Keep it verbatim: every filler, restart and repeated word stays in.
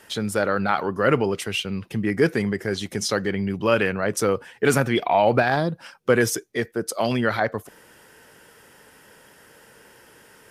that are not regrettable attrition can be a good thing because you can start getting new blood in, right? So it doesn't have to be all bad, but it's if it's only your high performance